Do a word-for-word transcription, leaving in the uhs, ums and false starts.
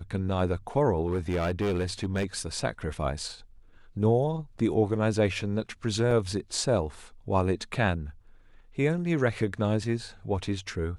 can neither quarrel with the idealist who makes the sacrifice, nor the organization that preserves itself while it can. He only recognizes what is true.